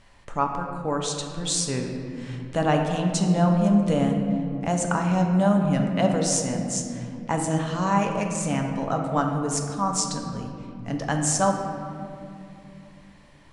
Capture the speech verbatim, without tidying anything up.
proper course to pursue, that I came to know him then, as I have known him ever since, as a high example of one who is constantly and unselfishly